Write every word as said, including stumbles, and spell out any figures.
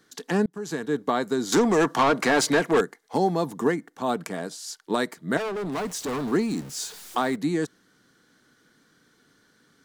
and presented by the Zoomer Podcast Network, home of great podcasts like Marilyn Lightstone Reads, Ideas...